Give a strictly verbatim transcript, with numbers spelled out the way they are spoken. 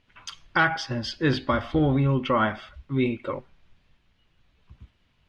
Access is by four-wheel drive vehicle.